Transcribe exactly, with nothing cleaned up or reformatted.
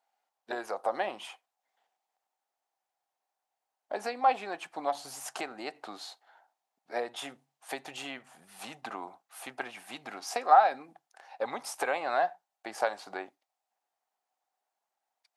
Exatamente. Mas aí imagina, tipo, nossos esqueletos é, de, feito de vidro, fibra de vidro, sei lá, é, é muito estranho, né? Pensar nisso daí.